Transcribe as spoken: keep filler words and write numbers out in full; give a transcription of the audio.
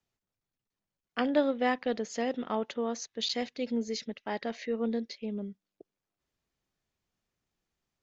Andere Werke desselben Autors beschäftigen sich mit weiterführenden Themen.